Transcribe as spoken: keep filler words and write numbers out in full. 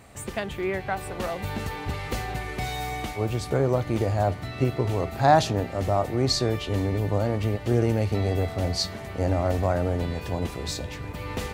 across the country or across the world. We're just very lucky to have people who are passionate about research in renewable energy really making a difference in our environment in the twenty-first century.